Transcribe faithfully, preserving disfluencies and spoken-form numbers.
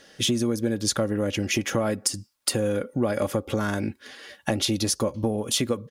She's always been a discovery writer, and she tried to to write off a plan, and she just got bored. She got